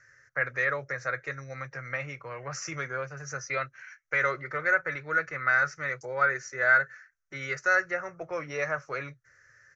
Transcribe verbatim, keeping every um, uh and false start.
perder o pensar que en un momento en México, algo así me dio esa sensación, pero yo creo que la película que más me dejó a desear, y esta ya es un poco vieja, fue el